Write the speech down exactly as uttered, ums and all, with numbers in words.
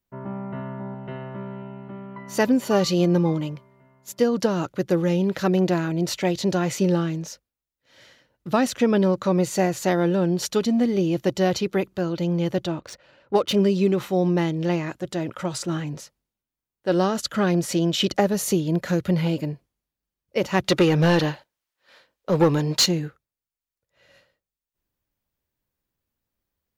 seven thirty in the morning, still dark with the rain coming down in straight and icy lines. Vice-Criminal Commissaire Sarah Lund stood in the lee of the dirty brick building near the docks, watching the uniformed men lay out the don't cross lines. The last crime scene she'd ever see in Copenhagen. It had to be a murder. A woman, too.